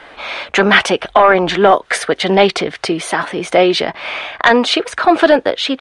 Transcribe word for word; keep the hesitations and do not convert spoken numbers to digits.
dramatic orange locks which are native to Southeast Asia, and she was confident that she'd